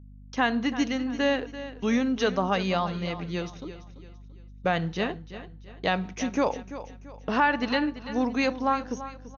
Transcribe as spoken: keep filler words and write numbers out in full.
kendi dilinde duyunca daha iyi anlayabiliyorsun bence. Yani çünkü o- her dilin vurgu yapılan kıs-